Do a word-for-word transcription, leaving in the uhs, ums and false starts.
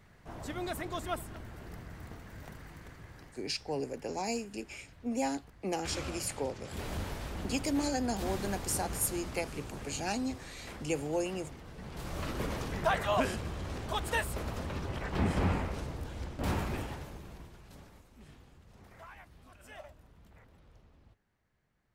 Школи в Аделаїді для наших військових. Діти мали нагоду написати свої теплі побажання для воїнів.